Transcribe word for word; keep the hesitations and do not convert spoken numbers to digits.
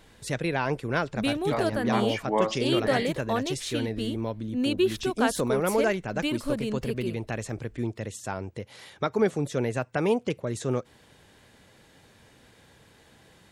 Si aprirà anche un'altra partita, ne abbiamo fatto cenno, la partita della cessione degli immobili pubblici. Insomma, è una modalità d'acquisto che potrebbe diventare sempre più interessante. Ma come funziona esattamente e quali sono